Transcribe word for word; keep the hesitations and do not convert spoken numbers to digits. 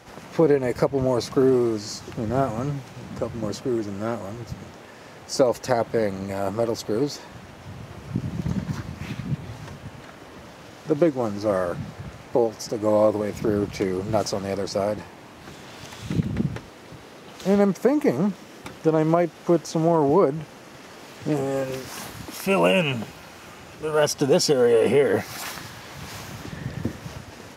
put in a couple more screws in that one, a couple more screws in that one, self-tapping uh, metal screws. The big ones are bolts that go all the way through to nuts on the other side. And I'm thinking that I might put some more wood and fill in the rest of this area here.